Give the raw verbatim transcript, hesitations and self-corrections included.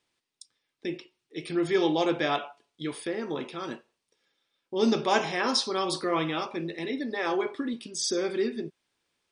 I think it can reveal a lot about your family, can't it? Well, in the Budd house when I was growing up, and, and even now, we're pretty conservative. And